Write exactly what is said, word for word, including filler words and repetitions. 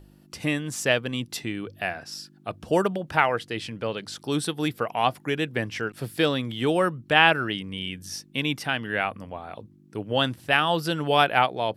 ten seventy-two S, a portable power station built exclusively for off-grid adventure, fulfilling your battery needs anytime you're out in the wild. The one thousand watt Outlaw